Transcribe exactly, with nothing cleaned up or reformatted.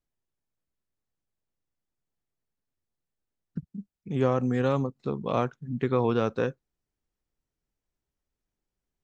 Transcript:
यार मेरा मतलब आठ घंटे का हो जाता है।